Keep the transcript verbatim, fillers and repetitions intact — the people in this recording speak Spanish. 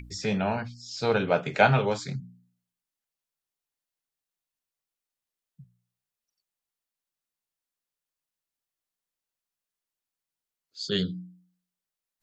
Sí, ¿no? Es sobre el Vaticano, algo así. Sí.